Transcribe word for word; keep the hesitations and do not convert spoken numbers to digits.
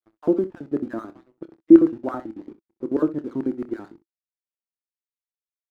hope has been done. It feels widening. The work has only begun.